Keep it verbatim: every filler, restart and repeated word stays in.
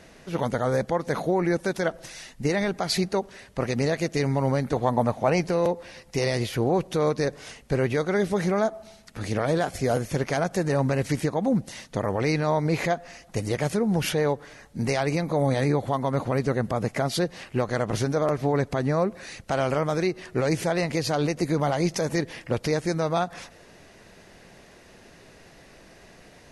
eso cuando acaba el deporte, Julio, etcétera, dieran el pasito, porque mira que tiene un monumento Juan Gómez Juanito, tiene allí su busto, tiene, pero yo creo que Fuengirola, Fuengirola y las ciudades cercanas tendrían un beneficio común. Torremolinos, Mijas, tendría que hacer un museo de alguien como mi amigo Juan Gómez Juanito, que en paz descanse, lo que representa para el fútbol español, para el Real Madrid, lo hizo alguien que es atlético y malaguista, es decir, lo estoy haciendo además